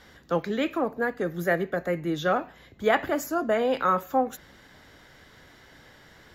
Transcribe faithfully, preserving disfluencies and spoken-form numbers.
Donc, les contenants que vous avez peut-être déjà. Puis après ça, bien, en fonction